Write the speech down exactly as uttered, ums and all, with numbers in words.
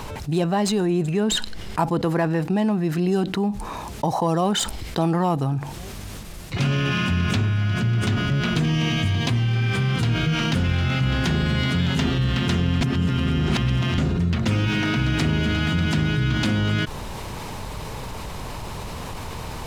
Διαβάζει ο ίδιος από το βραβευμένο βιβλίο του «Ο χορός των Ρόδων».